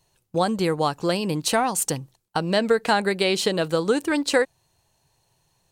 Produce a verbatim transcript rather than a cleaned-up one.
One Deer Walk Lane in Charleston, a member congregation of the Lutheran Church.